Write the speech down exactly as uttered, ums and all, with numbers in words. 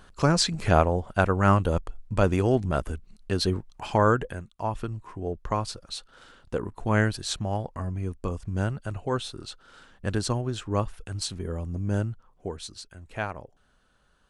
Classing cattle at a roundup by the old method is a hard and often cruel process that requires a small army of both men and horses, and is always rough and severe on the men, horses, and cattle.